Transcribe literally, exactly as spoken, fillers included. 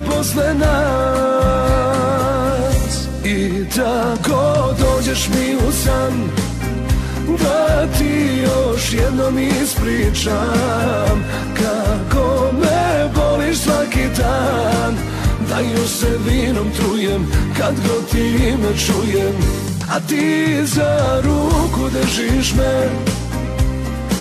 Posle nas i tako dođeš mi u san, da ti još jednom ispričam kako me boliš svaki dan, da još se vinom trujem kad god ti ime čujem, a ti za ruku držiš me